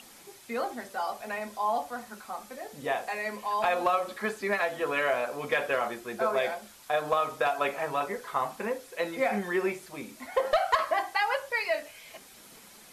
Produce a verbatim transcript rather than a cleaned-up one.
feeling herself, and I am all for her confidence. Yes. And I am all I loved Christina Aguilera. We'll get there, obviously, but, oh, like, yeah. I loved that, like, I love your confidence, and you yeah. seem really sweet.